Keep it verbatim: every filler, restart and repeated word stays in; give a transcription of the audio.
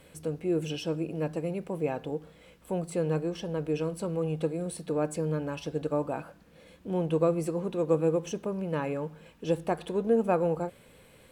Wystąpiły w Rzeszowie i na terenie powiatu, funkcjonariusze na bieżąco monitorują sytuację na naszych drogach. Mundurowi z ruchu drogowego przypominają, że w tak trudnych warunkach